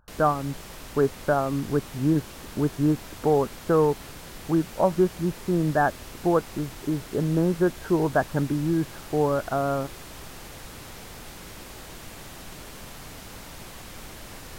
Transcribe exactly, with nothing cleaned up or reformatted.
done with um, with youth with youth sports. So we've obviously seen that sports is, is a major tool that can be used for uh,